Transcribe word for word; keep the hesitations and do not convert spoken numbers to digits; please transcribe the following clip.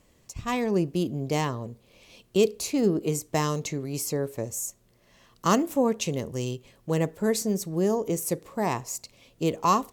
entirely beaten down, it too is bound to resurface. Unfortunately, when a person's will is suppressed, it often